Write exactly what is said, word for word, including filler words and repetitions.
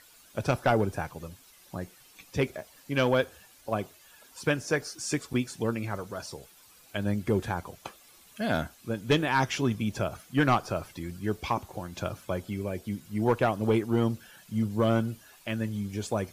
A tough guy would have tackled him. Like, take, you know what? Like, spend six six weeks learning how to wrestle, and then go tackle. Yeah. Then, then actually be tough. You're not tough, dude. You're popcorn tough. Like you, like you, you work out in the weight room, you run, and then you just like